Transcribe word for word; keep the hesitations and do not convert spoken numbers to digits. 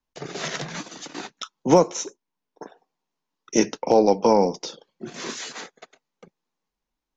What's it all about?